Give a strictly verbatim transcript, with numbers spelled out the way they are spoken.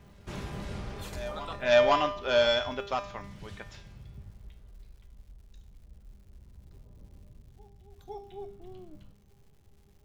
Uh, one on, uh, on the platform, Wicket.